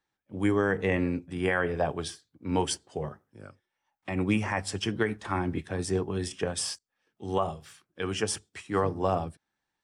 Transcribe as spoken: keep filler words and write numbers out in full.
We were in the area that was most poor. Yeah. And we had such a great time because it was just love. It was just pure love.